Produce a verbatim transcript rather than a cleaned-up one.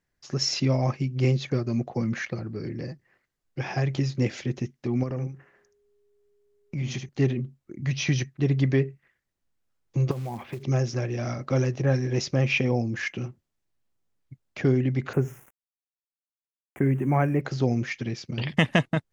Aslında siyahi genç bir adamı koymuşlar böyle. Ve herkes nefret etti. Umarım yüzükleri, güç yüzükleri gibi bunu da mahvetmezler ya. Galadriel resmen şey olmuştu. Köylü bir kız. Köyde mahalle kızı olmuştu resmen.